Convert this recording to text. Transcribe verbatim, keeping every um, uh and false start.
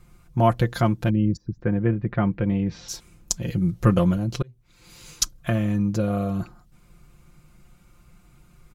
MarTech companies, sustainability companies, um, predominantly. And uh,